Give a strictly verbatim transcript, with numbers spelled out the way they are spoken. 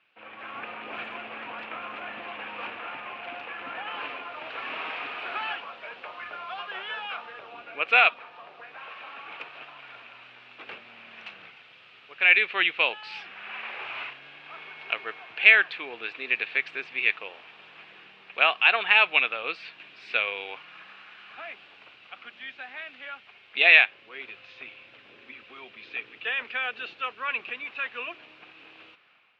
What's up? What can I do for you folks? A repair tool is needed to fix this vehicle. Well, I don't have one of those, so... Hey, I could use a hand here. Yeah, yeah. Wait and see. We will be safe. The cam car just stopped running. Can you take a look?